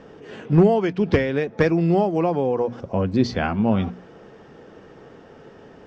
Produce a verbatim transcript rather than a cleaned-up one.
Nuove tutele per un nuovo lavoro. Oggi siamo in